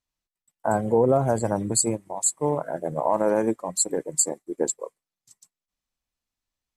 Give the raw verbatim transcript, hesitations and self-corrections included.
Angola has an embassy in Moscow and an honorary consulate in Saint Petersburg.